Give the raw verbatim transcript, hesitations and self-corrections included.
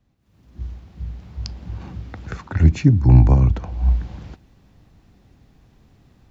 включи бумбарду